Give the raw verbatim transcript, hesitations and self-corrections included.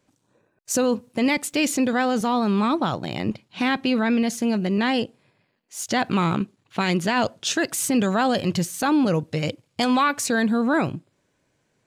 So the next day, Cinderella's all in La La Land, happy, reminiscing of the night. Stepmom finds out, tricks Cinderella into some little bit, and locks her in her room.